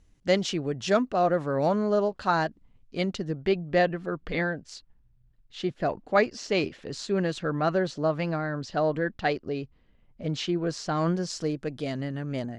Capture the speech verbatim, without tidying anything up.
Then she would jump out of her own little cot into the big bed of her parents. She felt quite safe as soon as her mother's loving arms held her tightly, and she was sound asleep again in a minute.